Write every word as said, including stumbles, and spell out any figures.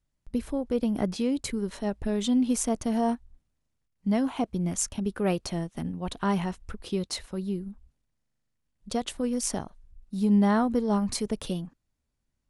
Before bidding adieu to the fair Persian, he said to her, "No happiness can be greater than what I have procured for you. Judge for yourself. You now belong to the king."